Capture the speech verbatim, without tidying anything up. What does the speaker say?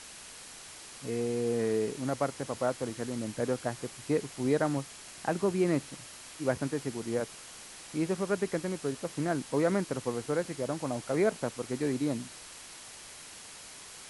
eh, una parte para poder actualizar el inventario cada vez que pusie- pudiéramos. Algo bien hecho y bastante seguridad. Y ese fue prácticamente mi proyecto final. Obviamente los profesores se quedaron con la boca abierta porque ellos dirían,